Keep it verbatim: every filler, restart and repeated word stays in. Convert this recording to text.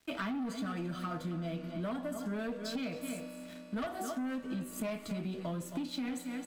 I will show you how to make lotus root chips. Lotus root is said to be auspicious